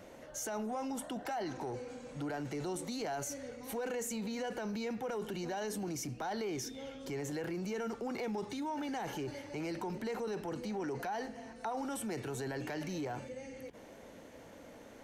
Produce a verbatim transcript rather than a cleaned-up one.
San Juan Ustucalco, durante dos días, fue recibida también por autoridades municipales, quienes le rindieron un emotivo homenaje en el complejo deportivo local a unos metros de la alcaldía.